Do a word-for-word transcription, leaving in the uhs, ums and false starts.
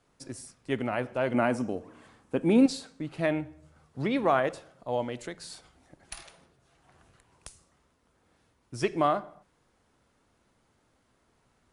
is diagonizable. That means we can rewrite our matrix sigma